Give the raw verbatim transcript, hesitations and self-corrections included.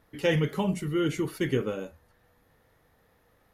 Became a controversial figure there.